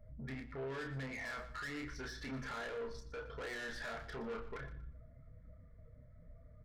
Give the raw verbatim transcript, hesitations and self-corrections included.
The board may have pre-existing tiles that players have to work with.